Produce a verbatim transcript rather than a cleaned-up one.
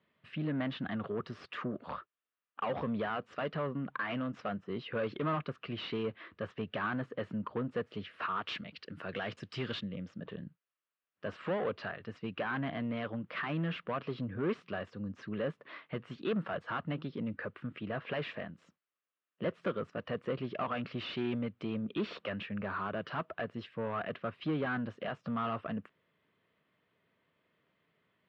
viele Menschen ein rotes Tuch. Auch im Jahr zweitausendeinundzwanzig höre ich immer noch das Klischee, dass veganes Essen grundsätzlich fad schmeckt im Vergleich zu tierischen Lebensmitteln. Das Vorurteil, dass vegane Ernährung keine sportlichen Höchstleistungen zulässt, hält sich ebenfalls hartnäckig in den Köpfen vieler Fleischfans. Letzteres war tatsächlich auch ein Klischee, mit dem ich ganz schön gehadert habe, als ich vor etwa vier Jahren das erste Mal auf eine